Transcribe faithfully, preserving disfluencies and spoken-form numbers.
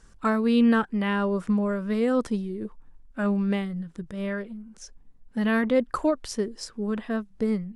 Are we not now of more avail to you, O men of the Barrens, than our dead corpses would have been?